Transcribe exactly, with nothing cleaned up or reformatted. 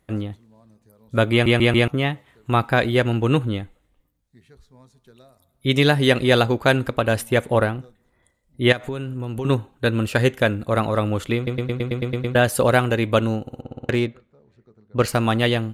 bagi yang yang maka ia membunuhnya. Inilah yang ia lakukan kepada setiap orang. Ia pun membunuh dan mensyahidkan orang-orang Muslim. Ada seorang dari Banu Rid bersamanya yang